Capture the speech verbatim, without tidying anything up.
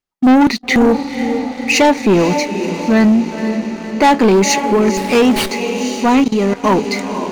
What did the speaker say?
moved to Sheffield when Dalglish was aged one year old.